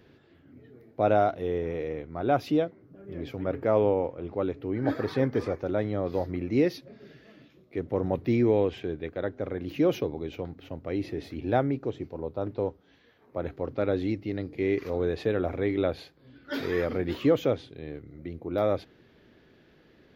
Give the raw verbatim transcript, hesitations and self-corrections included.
para eh, Malasia. Es un mercado el cual estuvimos presentes hasta el año dos mil diez, que por motivos de carácter religioso, porque son, son países islámicos y por lo tanto para exportar allí tienen que obedecer a las reglas eh, religiosas eh, vinculadas